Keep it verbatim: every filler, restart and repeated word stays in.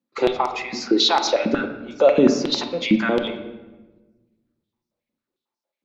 可防区是狭小的，一个类似箱局单位。